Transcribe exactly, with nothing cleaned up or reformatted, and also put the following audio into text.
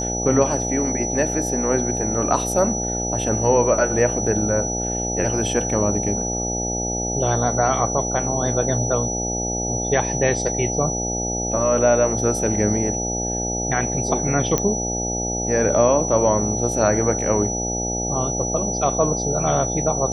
كل واحد فيهم بيتنافس انه يثبت انه الاحسن، عشان هو بقى اللي ياخد ال... ياخد الشركة بعد كده. لا لا، ده اتوقع ان هو هيبقى جامد اوي، وفي احداث اكيد صح؟ اه لا لا، مسلسل جميل. يعني تنصحني ان انا اشوفه؟ يا اه طبعا مسلسل عجبك قوي. اه طب خلاص، اخلص اللي انا فيه ده